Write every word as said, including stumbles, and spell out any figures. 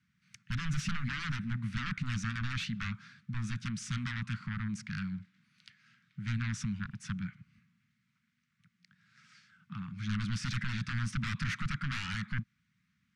Jeden ze synů Jojadovův velkněz Eliášiba byl zetěm Sanbalata Choronského. Vyhnal jsem ho od sebe. A možná bychom si řekli, že tohle byla trošku taková jako